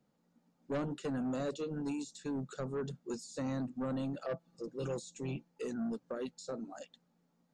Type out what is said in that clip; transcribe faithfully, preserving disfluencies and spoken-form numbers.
One can imagine these two covered with sand running up the little street in the bright sunlight.